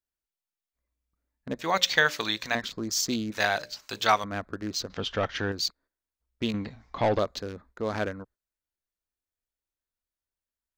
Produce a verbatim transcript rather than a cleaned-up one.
And if you watch carefully, you can actually see that the Java MapReduce infrastructure is being called up to go ahead and